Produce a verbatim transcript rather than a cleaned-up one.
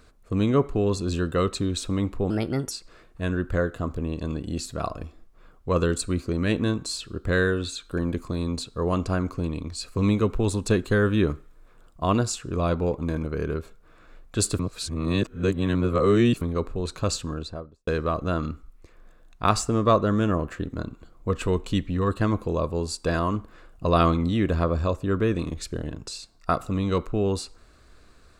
Flamingo Pools is your go-to swimming pool maintenance and repair company in the East Valley. Whether it's weekly maintenance, repairs, green to cleans, or one-time cleanings, Flamingo Pools will take care of you. Honest, reliable, and innovative. Just to see the Flamingo Pools customers have to say about them. Ask them about their mineral treatment, which will keep your chemical levels down, allowing you to have a healthier bathing experience. At Flamingo Pools,